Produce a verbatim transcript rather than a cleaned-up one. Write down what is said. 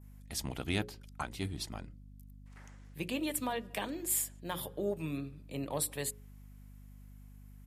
Es moderiert Antje Hüßmann. Wir gehen jetzt mal ganz nach oben in Ost-West.